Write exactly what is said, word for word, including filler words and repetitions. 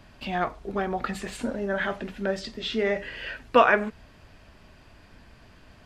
working out way more consistently than I have been for most of this year. But I'm